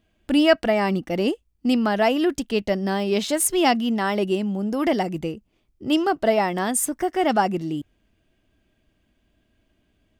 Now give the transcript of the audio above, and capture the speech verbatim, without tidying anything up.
ಪ್ರಿಯ ಪ್ರಯಾಣಿಕರೇ, ನಿಮ್ಮ ರೈಲು ಟಿಕೆಟನ್ನ ಯಶಸ್ವಿಯಾಗಿ ನಾಳೆಗೆ ಮುಂದೂಡಲಾಗಿದೆ. ನಿಮ್ಮ ಪ್ರಯಾಣ ಸುಖಕರವಾಗಿರ್ಲಿ.